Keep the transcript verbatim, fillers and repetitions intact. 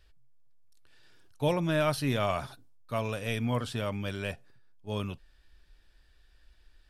Kolme asiaa Kalle ei morsiammelle voinut